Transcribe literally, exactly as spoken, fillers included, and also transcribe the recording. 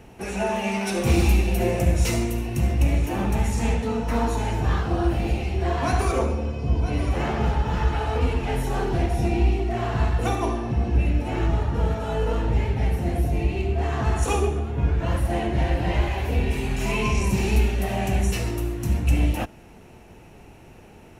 Déjame ser tu cosa favorita. Más duro. Mientras la mano y que suavecita. ¿Cómo? Brindamos todo lo que necesitas. Va a ser de reír.